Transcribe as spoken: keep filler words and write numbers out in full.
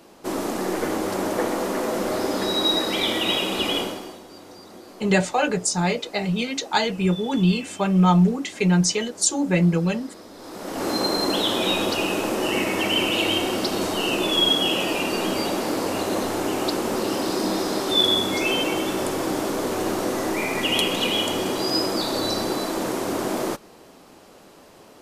In der Folgezeit erhielt al-Biruni von Mahmud finanzielle Zuwendungen.